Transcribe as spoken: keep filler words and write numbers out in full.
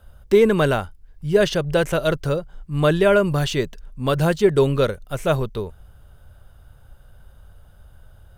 तेनमला या शब्दाचा अर्थ मल्याळम भाषेत मधाचे डोंगर असा होतो.